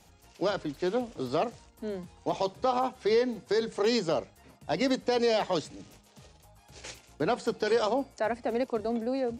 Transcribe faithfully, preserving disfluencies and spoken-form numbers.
واقفل كده الظرف واحطها فين؟ في الفريزر. اجيب الثانيه يا حسني بنفس الطريقه اهو. تعرفي تعملي كوردون بلو يا